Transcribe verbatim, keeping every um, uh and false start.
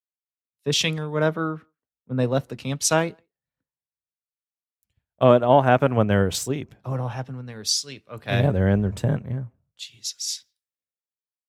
fishing or whatever when they left the campsite? Oh, it all happened when they were asleep. Oh, it all happened when they were asleep. Okay. Yeah, they're in their tent, yeah. Jesus.